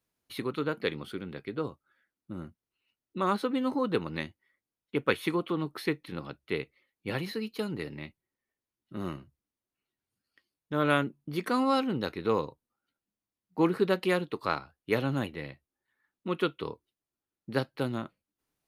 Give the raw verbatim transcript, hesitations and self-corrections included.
仕事だったりもするんだけど、うん。まあ、遊びの方でもね、やっぱり仕事の癖っていうのがあって、やりすぎちゃうんだよね。うん。だから、時間はあるんだけど、ゴルフだけやるとかやらないで、もうちょっと雑多な